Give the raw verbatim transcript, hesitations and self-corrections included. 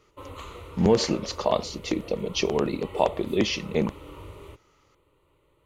Muslims constitute the majority of population in